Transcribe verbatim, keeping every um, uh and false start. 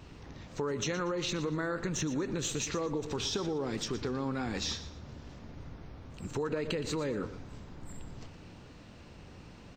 For a generation of Americans who witnessed the struggle for civil rights with their own eyes. And four decades later,